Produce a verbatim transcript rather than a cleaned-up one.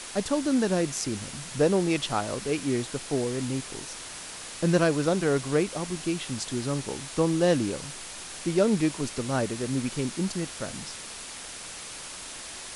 I told them that I had seen him, then only a child, eight years before in Naples, and that I was under great obligations to his uncle, Don Lelio. The young duke was delighted, and we became intimate friends.